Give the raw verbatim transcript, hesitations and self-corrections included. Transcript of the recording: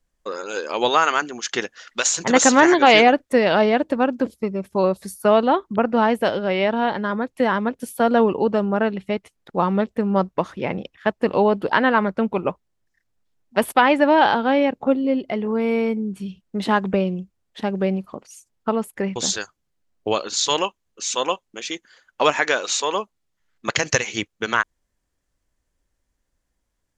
آه، والله انا ما عندي مشكله، بس انت انا بس في كمان حاجه في. غيرت غيرت برضو في في في الصاله، برضو عايزه اغيرها. انا عملت عملت الصاله والاوضه المره اللي فاتت، وعملت المطبخ، يعني خدت الاوض انا اللي عملتهم كلهم. بس فعايزه بقى اغير كل الالوان دي، مش عجباني، مش عجباني خالص، خلاص كرهتها. بص، هو الصاله الصاله ماشي. اول حاجه الصاله مكان ترحيب، بمعنى